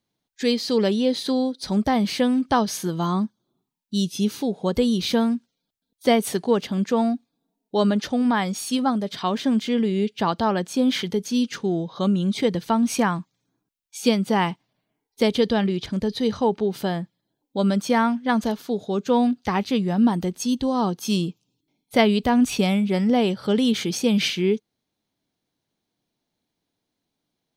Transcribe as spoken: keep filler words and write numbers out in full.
追溯了耶稣从诞生到死亡以及复活的一生。在此过程中，我们充满希望的朝圣之旅找到了坚实的基础和明确的方向。现在，在这段旅程的最后部分，我们将让在复活中达至圆满的基督奥迹，在于当前人类和历史现实